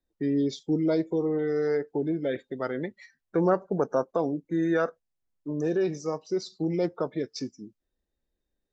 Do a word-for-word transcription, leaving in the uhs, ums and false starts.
कि school life और college life के बारे में। तो मैं आपको बताता हूँ कि यार मेरे हिसाब से स्कूल लाइफ काफी अच्छी थी।